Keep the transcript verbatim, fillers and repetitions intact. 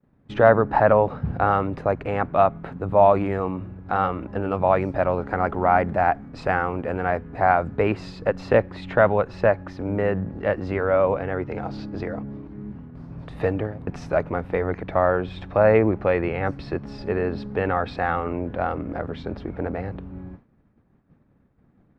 Driver pedal um, to like amp up the volume, um, and then the volume pedal to kind of like ride that sound, and then I have bass at six, treble at six, mid at zero, and everything else zero. Fender, it's like my favorite guitars to play. We play the amps. It's it has been our sound um, ever since we've been a band.